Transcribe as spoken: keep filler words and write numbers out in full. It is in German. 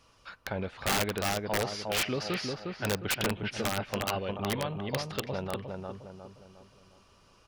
keine Frage des Ausschlusses einer bestimmten Zahl von Arbeitnehmern aus Drittländern.